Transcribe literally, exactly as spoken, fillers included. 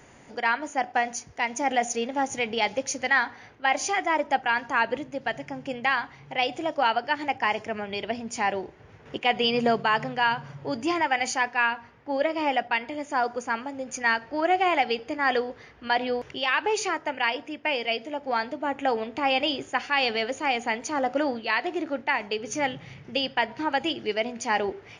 గ్రామ సర్పంచ్ కంచర్ల శ్రీనివాసరెడ్డి అధ్యక్షతన వర్షాధారిత ప్రాంత అభివృద్ధి పథకం కింద రైతులకు అవగాహన కార్యక్రమం నిర్వహించారు. ఇక దీనిలో భాగంగా ఉద్యానవన శాఖ కూరగాయల పంటల సాగుకు సంబంధించిన కూరగాయల విత్తనాలు మరియు యాభై శాతం రాయితీపై రైతులకు అందుబాటులో ఉంటాయని సహాయ వ్యవసాయ సంచాలకులు యాదగిరిగుట్ట డివిజనల్ డి పద్మావతి వివరించారు.